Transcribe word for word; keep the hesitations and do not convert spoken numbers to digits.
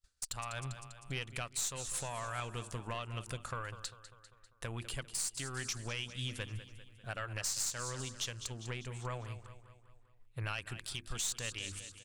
time, we had got so far out of the run of the current that we kept steerage way even at our necessarily gentle rate of rowing, and I could keep her steady